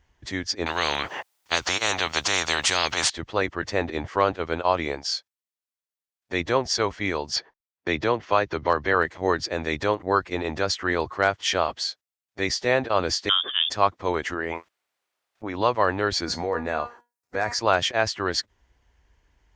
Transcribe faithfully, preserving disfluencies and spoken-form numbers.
prostitutes in Rome, at the end of the day their job is to play pretend in front of an audience. They don't sow fields, they don't fight the barbaric hordes, and they don't work in industrial craft shops. They stand on a stage, talk poetry. We love our nurses more now, backslash asterisk.